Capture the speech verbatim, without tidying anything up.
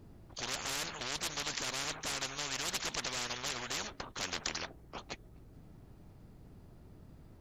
ഖുർആൻ ഓതുന്നത് കറാഹത്താണെന്നോ വിരോധിക്കപ്പെട്ടതാണെന്നോ എവിടെയും കണ്ടിട്ടില്ല.